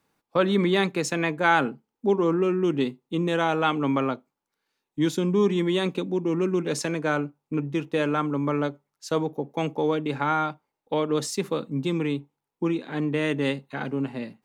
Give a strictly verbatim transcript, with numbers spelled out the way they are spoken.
hol yimɓe yanke Sénégal ɓurɗo lollude innira lamɗo Mballak. Youssou Ndour yimɓe yanke ɓurɗo lollude e Sénégal noddirte lamɗo Mballak sabu ko konko waɗi ha oɗo sifa jimri ɓuri andede e aduna he.